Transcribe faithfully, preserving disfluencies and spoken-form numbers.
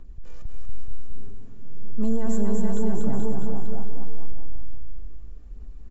Меня зовут Дуда.